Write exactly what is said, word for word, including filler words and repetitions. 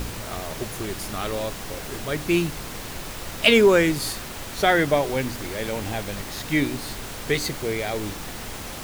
Uh, hopefully it's not off, but it might be. Anyways, sorry about Wednesday. I don't have an excuse. Basically, I was